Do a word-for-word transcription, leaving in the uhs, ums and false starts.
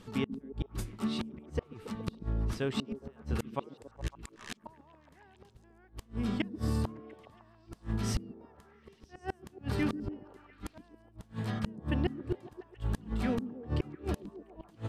be she'd be safe. So she said to the father, yes. See, as you definitely what you're looking for.